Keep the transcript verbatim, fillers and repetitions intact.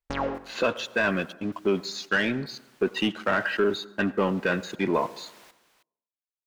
Such damage includes strains, fatigue fractures, and bone density loss.